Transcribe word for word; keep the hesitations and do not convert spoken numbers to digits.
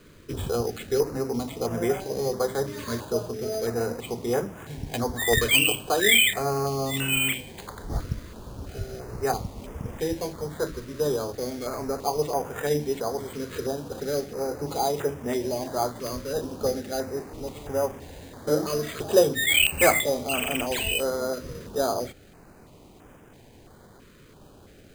Uh, op speelt en heel veel mensen daarmee bezig uh, bij zijn. Dus meestal bij de S L P M en ook nog wel bij andere partijen. Um, uh, ja, ken je van het concept, het idee al? Om, uh, omdat alles al gegeven is, alles is met geweld, geweld uh, toegeëigend. Nederland, Duitsland, uh, in Koninkrijk is met geweld uh, alles geclaimd. Ja, en, en als, uh, ja, als